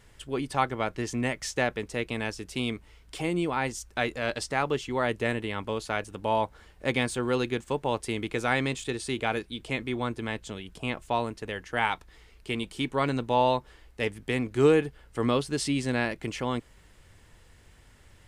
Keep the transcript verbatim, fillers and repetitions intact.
what you talk about, this next step in taking as a team. Can you I, I, uh, establish your identity on both sides of the ball against a really good football team? Because I am interested to see. Got it. You can't be one-dimensional. You can't fall into their trap. Can you keep running the ball? They've been good for most of the season at controlling.